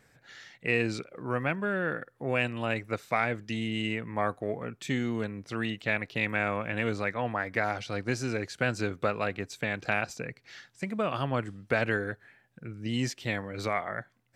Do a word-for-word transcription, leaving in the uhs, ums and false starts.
is remember when like the five D Mark two and three kind of came out and it was like, oh my gosh, like this is expensive, but like it's fantastic. Think about how much better these cameras are.